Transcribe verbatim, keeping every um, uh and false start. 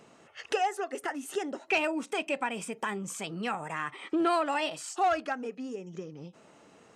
¿Qué es lo que está diciendo? Que usted, que parece tan señora, no lo es. Óigame bien, Irene.